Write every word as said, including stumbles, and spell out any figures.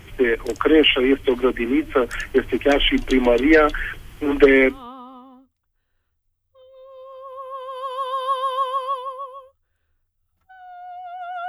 este o creșă, este o grădiniță, este chiar și primăria, unde